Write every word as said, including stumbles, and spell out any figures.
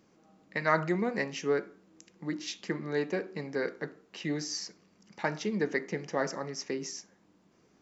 An argument ensued, which culminated in the accused punching the victim twice on his face